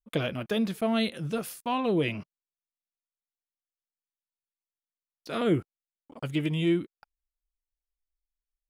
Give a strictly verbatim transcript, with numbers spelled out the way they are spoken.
Collect and identify the following. So, I've given you